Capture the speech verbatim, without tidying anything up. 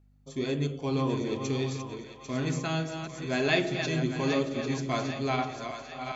to any color of your choice. For instance, if I like to change the color to this particular